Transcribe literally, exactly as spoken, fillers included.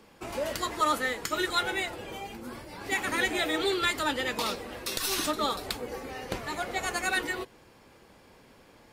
কত বড় আছে সবলি কর পাবে টাকা থাকলে কি হবে মন নাই তো মানুষের এখন ছোট এখন টাকা থাকা মানুষের